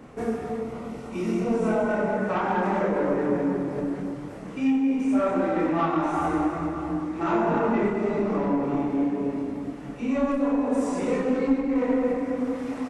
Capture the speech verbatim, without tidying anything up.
Io non siete